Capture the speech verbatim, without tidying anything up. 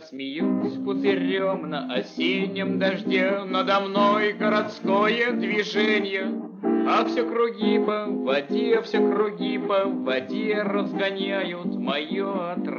Смеюсь пузырем на осеннем дожде, надо мной городское движение. А все круги по воде, все круги по воде разгоняют мое отражение.